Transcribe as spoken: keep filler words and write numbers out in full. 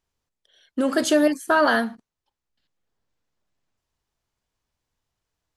Nunca tinha ouvido falar.